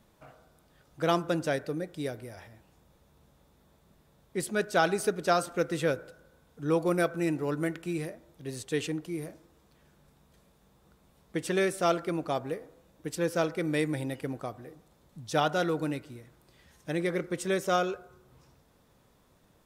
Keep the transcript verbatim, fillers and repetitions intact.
ग्राम पंचायतों में किया गया है। इसमें चालीस से पचास प्रतिशत लोगों ने अपनी इनरोलमेंट की है, रजिस्ट्रेशन की है। पिछले साल के मुकाबले, पिछले साल के मई महीने के मुकाबले ज़्यादा लोगों ने की है। यानी कि अगर पिछले साल